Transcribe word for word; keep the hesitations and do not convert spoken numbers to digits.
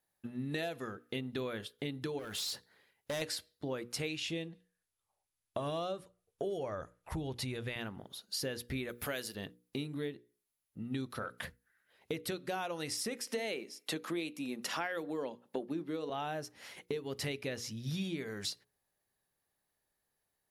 never endorse, endorse exploitation of or cruelty of animals, says PETA President Ingrid Newkirk. It took God only six days to create the entire world, but we realize it will take us years